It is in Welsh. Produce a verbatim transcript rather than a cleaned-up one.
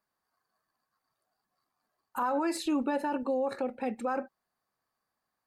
A oes rhywbeth ar goll o'r pedwar